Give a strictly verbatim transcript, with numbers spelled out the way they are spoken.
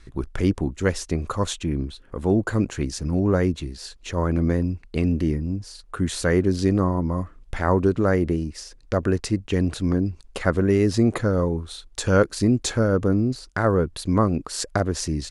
with people dressed in costumes of all countries and all ages, Chinamen, Indians, crusaders in armour, powdered ladies, doubleted gentlemen, cavaliers in curls, Turks in turbans, Arabs, monks, abbesses,